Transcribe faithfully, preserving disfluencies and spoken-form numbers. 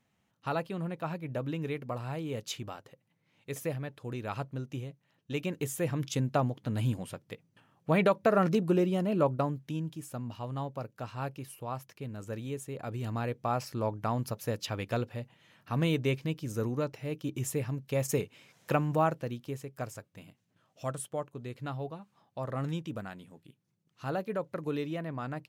हालांकि उन्होंने कहा कि डबलिंग रेट बढ़ा है, ये अच्छी बात है, इससे हमें थोड़ी राहत मिलती है, लेकिन इससे हम चिंता मुक्त नहीं हो सकते। वहीं डॉक्टर रणदीप गुलेरिया ने लॉकडाउन तीन की संभावनाओं पर कहा कि स्वास्थ्य के नजरिए से अभी हमारे पास लॉकडाउन सबसे अच्छा विकल्प है। हमें ये देखने की जरूरत है कि इसे हम कैसे क्रमवार तरीके से कर सकते हैं। हॉटस्पॉट को देखना होगा और रणनीति बनानी होगी। हालांकि डॉक्टर गुलेरिया ने माना